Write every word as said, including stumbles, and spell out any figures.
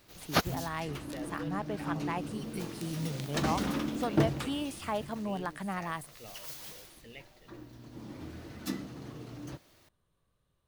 สีคืออะไรสามารถไปฟังได้ที่ อี พี หนึ่งเลยเนาะส่วนเว็บที่ใช้คำนวณลัคนาราศี